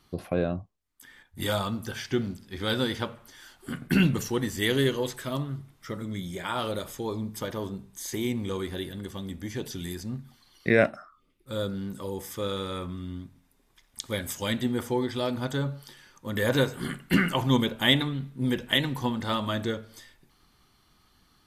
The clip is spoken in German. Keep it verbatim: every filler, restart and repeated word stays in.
zur Feier. Ja, das stimmt. Ich weiß noch, ich habe, bevor die Serie rauskam, schon irgendwie Jahre davor, irgendwie zweitausendzehn, glaube ich, hatte ich angefangen, die Bücher zu lesen. Ja, Ähm, auf, ähm, war ein Freund, den mir vorgeschlagen hatte. Und der hatte auch nur mit einem, mit einem Kommentar meinte,